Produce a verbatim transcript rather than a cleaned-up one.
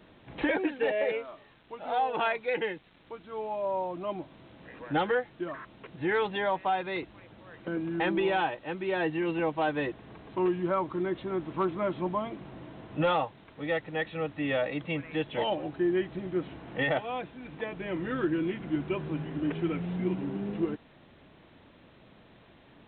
Tuesday? Yeah. Oh my goodness. What's your uh, number? Number? Yeah. Zero zero five eight. And you, M B I. Uh, M B I zero zero five eight. So you have a connection at the First National Bank? No. We got a connection with the uh, eighteenth District. Oh, okay, the eighteenth District. Yeah. Well, I see this goddamn mirror here. It needs to be adjusted so you can make sure that seals are